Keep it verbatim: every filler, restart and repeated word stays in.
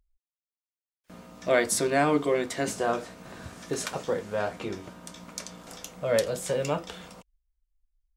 Alright, so now we're going to test out this upright vacuum. Alright, let's set him up.